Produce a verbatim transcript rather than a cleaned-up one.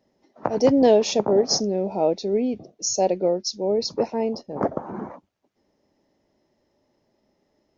"I didn't know shepherds knew how to read," said a guard's voice behind him.